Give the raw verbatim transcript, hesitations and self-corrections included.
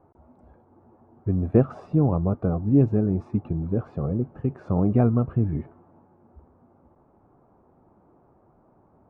Une version à moteur diesel ainsi qu'une version électrique sont également prévues.